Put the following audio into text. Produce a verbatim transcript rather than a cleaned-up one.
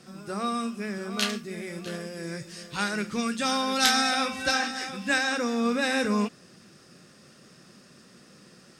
داغ مدینه هر کجا رفتم در و برو